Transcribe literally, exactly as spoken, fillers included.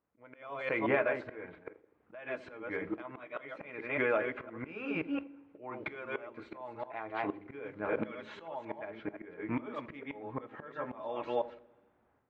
When they all say, yeah, that's good. That is so good. I'm like, are you saying it's good like for me, or good like the song is actually good? No, no, the song is actually good. Most people who have heard some of my old